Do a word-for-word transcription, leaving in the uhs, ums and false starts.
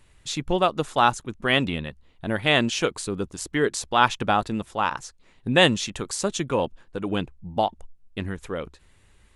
She pulled out the flask with brandy in it, and her hand shook so that the spirit splashed about in the flask, and then she took such a gulp that it went bop in her throat.